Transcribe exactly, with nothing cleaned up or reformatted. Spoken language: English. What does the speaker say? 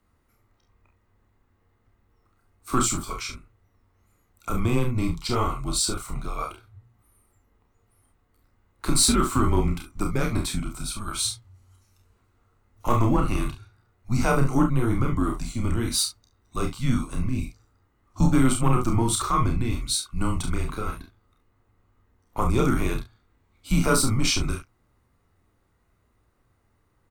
First reflection. A man named John was sent from God. Consider for a moment the magnitude of this verse. On the one hand, we have an ordinary member of the human race, like you and me, who bears one of the most common names known to mankind. On the other hand, he has a mission that